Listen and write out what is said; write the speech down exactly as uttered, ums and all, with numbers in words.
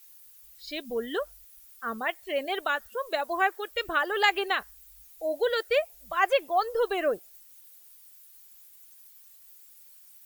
সে বলল, আমার ট্রেনের বাথরুম ব্যবহার করতে ভালো লাগে না, ওগুলোতে বাজে গন্ধ বেরোয়।